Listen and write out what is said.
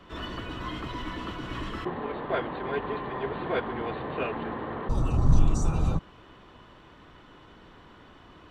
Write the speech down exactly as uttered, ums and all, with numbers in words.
Спамите мои действия, не вызывает у него ассоциации.